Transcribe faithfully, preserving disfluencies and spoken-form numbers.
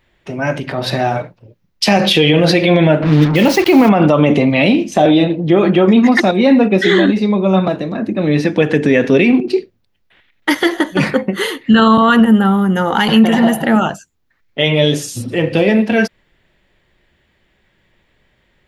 temática, o sea, chacho, yo no sé quién me, ma- yo no sé quién me mandó a meterme ahí, sabiendo, yo, yo mismo sabiendo que soy malísimo con las matemáticas, me hubiese puesto a estudiar turismo, chico. No, no, no, no. Ay, ¿en qué semestre vas? En el, estoy entre el